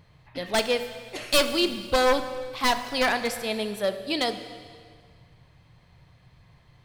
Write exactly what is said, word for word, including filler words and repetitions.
Like if if we both have clear understandings of, you know,